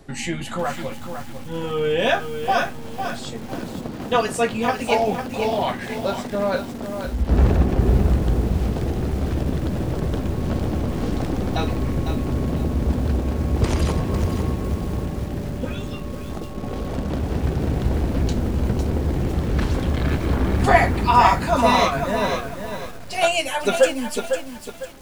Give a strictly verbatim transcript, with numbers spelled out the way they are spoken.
Shoes correctly. correctly. Uh, yeah? Uh, yeah? What? What? No, it's like you have to get. Oh, you have to gosh. Get... Let's go. Let's go. Okay. Okay. Frick! Oh, come on! Come on. Dang it! I was getting.